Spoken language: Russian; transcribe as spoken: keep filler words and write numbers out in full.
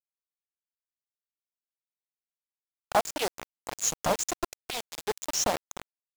Ответ. Прочитал стихотворение Писателя.